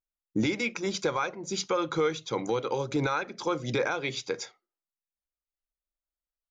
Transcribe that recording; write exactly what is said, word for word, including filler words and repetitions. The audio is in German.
Lediglich der weithin sichtbare Kirchturm wurde originalgetreu wieder errichtet.